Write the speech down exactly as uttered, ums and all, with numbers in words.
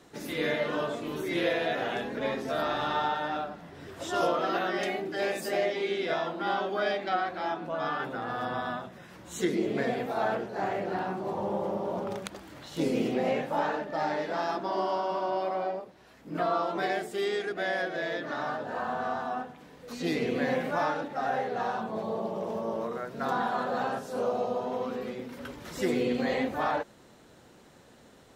cielo supiera expresar, solamente sería una hueca campana. Si me falta el amor, si me falta el amor, no me sirve de nada. Si me falta el amor, nada soy. Si me falta